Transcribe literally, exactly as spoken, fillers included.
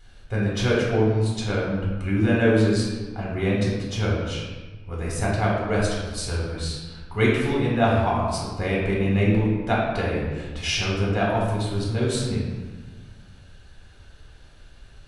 Then the churchwardens turned, blew their noses, and re-entered the church, where they sat out the rest of the service, grateful in their hearts that they had been enabled that day to show that their office was no sin.